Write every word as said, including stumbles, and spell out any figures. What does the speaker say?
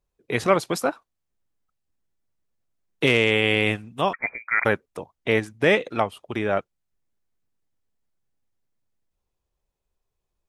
¿Esa es la respuesta? Eh, no, correcto. Es de la oscuridad.